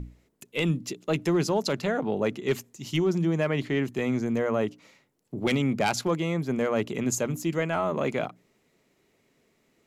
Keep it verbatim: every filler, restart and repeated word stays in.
and like the results are terrible. Like if he wasn't doing that many creative things and they're like winning basketball games and they're like in the seventh seed right now, like uh,